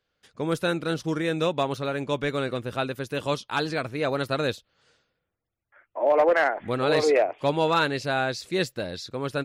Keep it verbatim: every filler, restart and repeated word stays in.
¿Cómo están transcurriendo? Vamos a hablar en COPE con el concejal de festejos, Alex García. Buenas tardes. Hola, buenas. Bueno, Alex, días. ¿Cómo van esas fiestas? ¿Cómo están